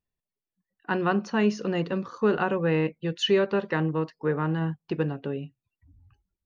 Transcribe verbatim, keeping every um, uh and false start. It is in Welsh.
Anfantais o wneud ymchwil ar y we yw trio darganfod gwefannau dibynadwy.